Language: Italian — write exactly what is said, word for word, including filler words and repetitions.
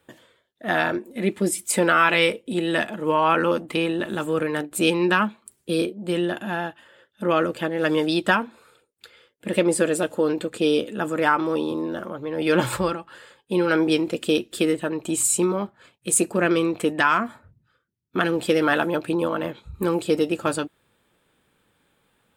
eh, riposizionare il ruolo del lavoro in azienda e del eh, ruolo che ha nella mia vita, perché mi sono resa conto che lavoriamo in, o almeno io lavoro in un ambiente che chiede tantissimo e sicuramente dà, ma non chiede mai la mia opinione, non chiede di cosa